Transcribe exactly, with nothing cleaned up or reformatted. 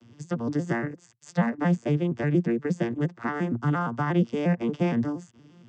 Vegetable desserts. Start by saving thirty-three percent with Prime on all body care and candles.